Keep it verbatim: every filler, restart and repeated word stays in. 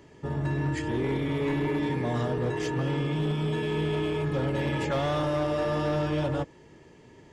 श्री महालक्ष्मी गणेशाय नमः।